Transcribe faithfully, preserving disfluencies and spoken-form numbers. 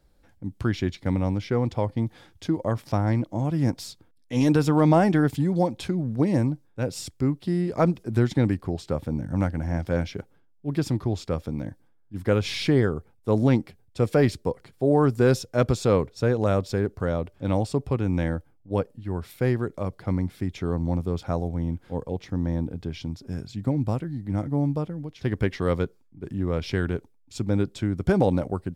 Appreciate you coming on the show and talking to our fine audience. And as a reminder, if you want to win that spooky, I'm, there's going to be cool stuff in there. I'm not going to half-ass you. We'll get some cool stuff in there. You've got to share the link to Facebook for this episode. Say it loud, say it proud, and also put in there what your favorite upcoming feature on one of those Halloween or Ultraman editions is. You going butter? You not going butter? What? Take a picture of it that you uh, shared it. Submit it to the Pinball Network at